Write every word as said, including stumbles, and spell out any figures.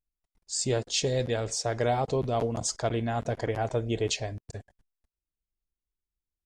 Si accede al sagrato da una scalinata creata di recente.